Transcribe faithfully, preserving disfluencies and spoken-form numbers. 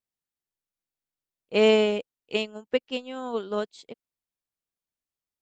Eh, en un pequeño lodge